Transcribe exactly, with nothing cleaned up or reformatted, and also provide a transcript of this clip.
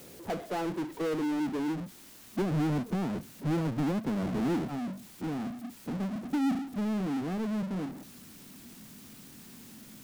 touchdowns he scored in one game. Yeah, he had five. He has the record, I believe. Um, yeah. What do you think?